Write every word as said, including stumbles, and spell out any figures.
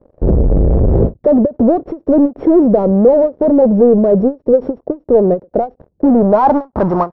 Когда творчество не чуждо, новая форма взаимодействия с искусством, на этот раз кулинарным, продемонстрирована.